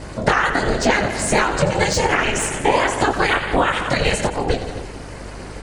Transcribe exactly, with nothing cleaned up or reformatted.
Dada no Diário Oficial de Minas Gerais, esta foi a quarta lista publicada.